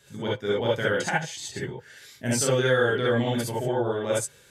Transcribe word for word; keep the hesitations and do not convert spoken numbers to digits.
what the what they're attached to. And so there there are moments before where let's